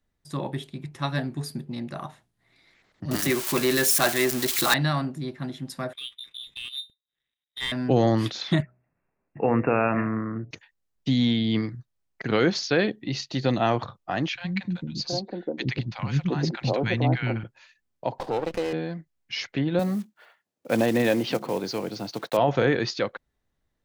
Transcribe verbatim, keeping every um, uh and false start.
so, ob ich die Gitarre im Bus mitnehmen darf. Und die Ukulele ist halt wesentlich kleiner und die kann ich im Zweifel. Ähm, Und, und ähm, die Größe, ist die dann auch einschränkend, wenn du es mit der Gitarre vergleichst? Kannst du weniger Akkorde spielen? Äh, nein, nein, nicht Akkorde, sorry, das heißt Oktave ist ja